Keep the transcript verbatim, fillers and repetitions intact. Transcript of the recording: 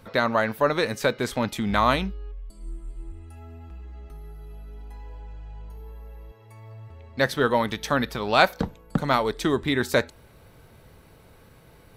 down right in front of it and set this one to nine. Next, we are going to turn it to the left, come out with two repeaters set